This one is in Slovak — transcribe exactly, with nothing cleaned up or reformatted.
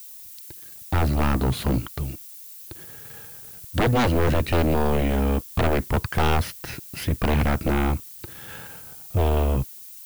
A zvládol som to. Dodnes môžete môj prvý podcast si prehrať na uh,